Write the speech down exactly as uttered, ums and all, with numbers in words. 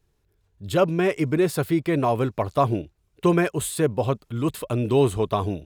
جب میں ابن صفی کے ناول پڑھتا ہوں تو میں اس سے بہت لطف اندوز ہوتا ہوں۔